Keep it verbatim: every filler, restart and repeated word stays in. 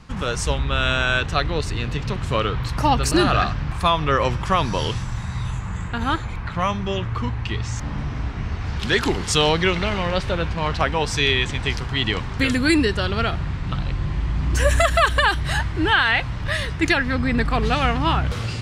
Som eh, taggade oss i en TikTok förut. Kaksnubbe. Den här, founder of Crumbl. Aha. Crumbl Cookies. Det är coolt. Så grundaren av det här stället har taggat oss i sin TikTok-video. Vill du gå in dit då, eller vadå? Nej. Nej, det är klart att vi får gå in och kolla vad de har.